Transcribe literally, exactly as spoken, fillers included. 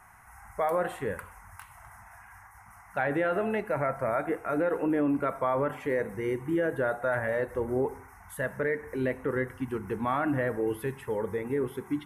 Power share. कायदे आज़म ने कहा था कि अगर उन्हें उनका पावर शेयर दे दिया जाता है तो वो सेपरेट इलेक्टोरेट की जो डिमांड है वो उसे छोड़ देंगे, उसे पीछे